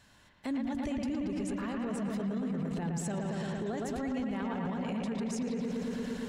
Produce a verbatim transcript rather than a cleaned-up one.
and what they do, because I wasn't familiar with them. So let's bring in now, I want to introduce you to